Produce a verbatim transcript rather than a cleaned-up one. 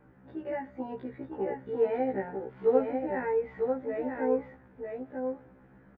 Que gracinha que ficou. Que gracinha e era doze reais. doze reais, né? Então